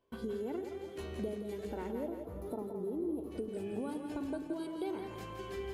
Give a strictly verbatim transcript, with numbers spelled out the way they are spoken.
Akhir dan yang terakhir, thrombin yaitu gangguan pembekuan darah.